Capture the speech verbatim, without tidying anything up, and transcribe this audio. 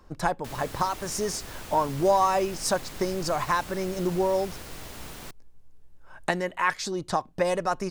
type of hypothesis on why such things are happening in the world, and then actually talk bad about these